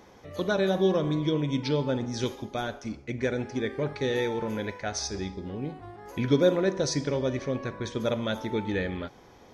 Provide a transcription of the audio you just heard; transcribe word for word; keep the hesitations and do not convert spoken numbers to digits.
O dare lavoro a milioni di giovani disoccupati e garantire qualche euro nelle casse dei comuni? Il governo Letta si trova di fronte a questo drammatico dilemma.